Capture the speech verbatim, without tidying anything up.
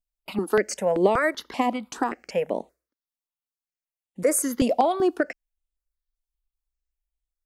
converts to a large padded trap table. This is the only precaution